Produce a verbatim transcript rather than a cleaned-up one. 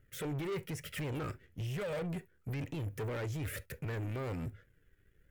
som grekisk kvinna, jag vill inte vara gift med en man